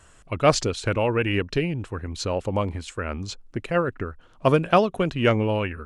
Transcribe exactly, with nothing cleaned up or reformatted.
Augustus had already obtained for himself among his friends the character of an eloquent young lawyer